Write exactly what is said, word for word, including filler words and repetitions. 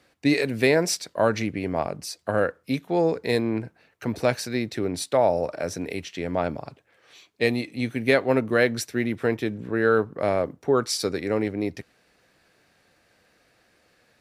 The advanced R G B mods are equal in complexity to install as an H D M I mod. And you, you could get one of Greg's three D printed rear uh, ports so that you don't even need to